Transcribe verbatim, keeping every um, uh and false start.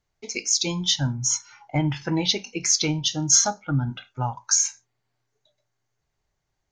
extensions and phonetic extension supplement blocks.